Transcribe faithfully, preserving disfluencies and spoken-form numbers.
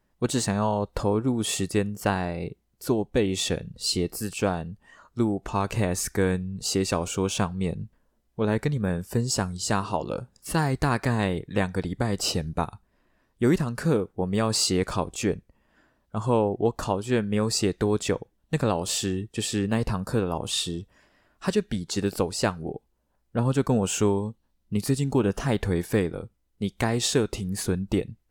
我只想要投入时间在做备审、写自传、录 podcast 跟写小说上面。我来跟你们分享一下好了，在大概两个礼拜前吧，有一堂课我们要写考卷，然后我考卷没有写多久，那个老师就是那一堂课的老师，他就笔直的走向我，然后就跟我说，你最近过得太颓废了，你该设停损点。